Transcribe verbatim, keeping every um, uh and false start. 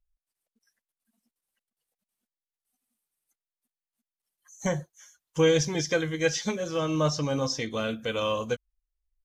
Pues mis calificaciones van más o menos igual, pero